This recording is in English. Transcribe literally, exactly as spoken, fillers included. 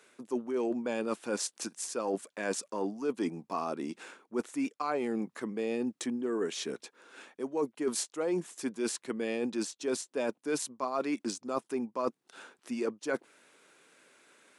The will manifests itself as a living body, with the iron command to nourish it. And what gives strength to this command is just that this body is nothing but the object